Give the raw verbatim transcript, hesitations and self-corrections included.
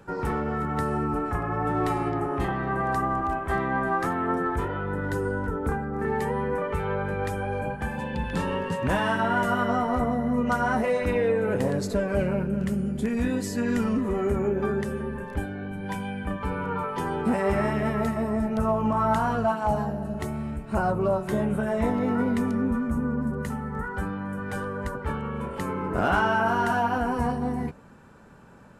Now my hair has turned to silver, and all my life I've loved in vain. I